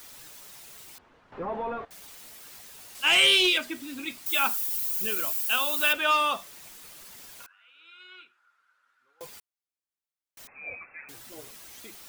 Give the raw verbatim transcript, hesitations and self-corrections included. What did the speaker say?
Jag har bollen. Nej, jag ska precis rycka. Nu då. Eusebio. Nej. Shit.